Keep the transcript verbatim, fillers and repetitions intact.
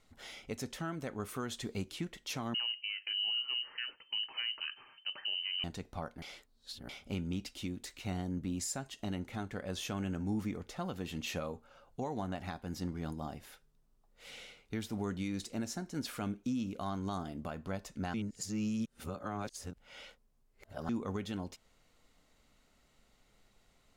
It's a term that refers to a cute, charming romantic partner. A meet-cute can be such an encounter as shown in a movie or television show, or one that happens in real life. Here's the word used in a sentence from E! Online by Brett Massey. Original